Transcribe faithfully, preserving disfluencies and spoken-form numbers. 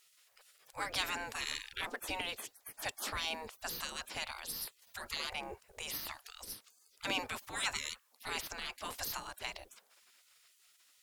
we're given the opportunity to train facilitators for guiding these circles. I mean, before that, Bryce and I co-facilitated